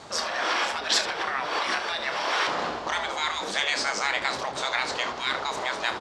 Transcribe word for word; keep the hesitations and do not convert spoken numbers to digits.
Кроме дворов, взялись за реконструкцию городских парков, мест для